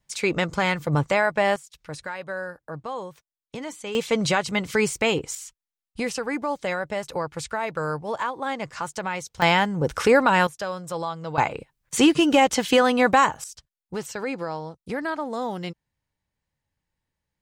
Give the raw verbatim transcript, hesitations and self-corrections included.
treatment plan from a therapist, prescriber, or both in a safe and judgment-free space. Your Cerebral therapist or prescriber will outline a customized plan with clear milestones along the way, so you can get to feeling your best. With Cerebral, you're not alone in